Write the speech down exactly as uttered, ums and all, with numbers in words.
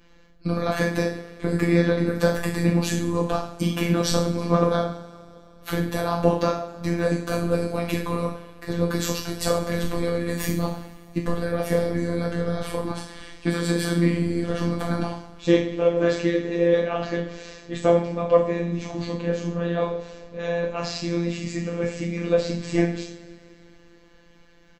No la gente que quiere la libertad que tenemos en Europa y que no sabemos valorar frente a la bota de una dictadura de cualquier color, que es lo que sospechaban que les podía venir encima y por desgracia ha habido en la peor de las formas. Y ese es mi resumen, Panamá. Sí, la verdad es que eh, Ángel, esta última parte del discurso que has subrayado eh, ha sido difícil de recibirla sin ciencia.